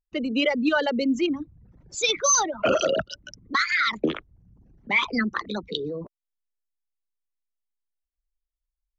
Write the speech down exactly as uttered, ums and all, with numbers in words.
di dire addio alla benzina? Sicuro! Bart! Beh, non parlo più.